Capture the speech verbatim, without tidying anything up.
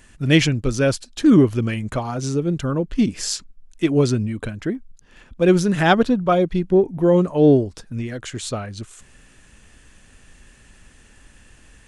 The nation possessed two of the main causes of internal peace. It was a new country, but it was inhabited by a people grown old in the exercise of